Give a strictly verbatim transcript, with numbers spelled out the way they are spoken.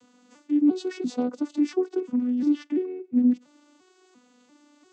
Wie man so schön sagt, auf den Schultern von riesigen Steinen.